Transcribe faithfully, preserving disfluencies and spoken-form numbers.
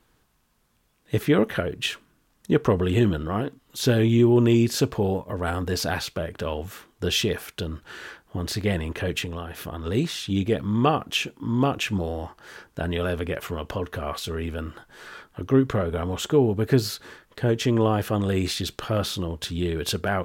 If you're a coach, you're probably human, right? So you will need support around this aspect of the shift. And once again, in Coaching Life Unleashed, you get much, much more than you'll ever get from a podcast or even a group program or school, because Coaching Life Unleashed is personal to you. It's about